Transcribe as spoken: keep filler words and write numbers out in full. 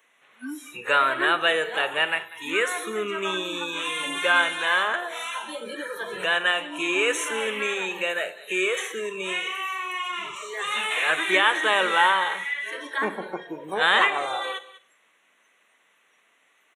गाना बजता, गाना के सुनी, गाना गाना के सुनी, गाना के सुनी। यार प्यास लगल बा।